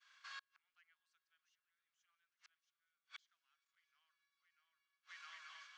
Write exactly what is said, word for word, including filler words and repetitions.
A montanha russa que tivemos, impressionante que tivemos que escalar foi enorme, foi enorme, foi enorme.